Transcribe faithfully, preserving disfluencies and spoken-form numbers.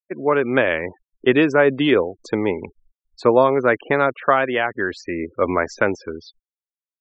what it may, it is ideal to me, so long as I cannot try the accuracy of my senses.